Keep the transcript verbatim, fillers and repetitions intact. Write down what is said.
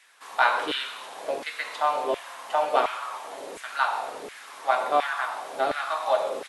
ฝากทีมตรงที่เป็นช่องลบช่องวางสำหรับวางท่อนะครับแล้วเราก็กด